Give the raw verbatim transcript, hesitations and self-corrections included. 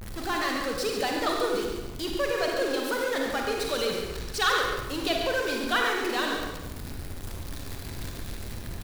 దుకాణానికి వచ్చి గంట అవుతుంది. ఇప్పటి వరకు ఎవ్వరూ నన్ను పట్టించుకోలేదు. చాలు, ఇంకెప్పుడు మీ దుకాణానికి రాను.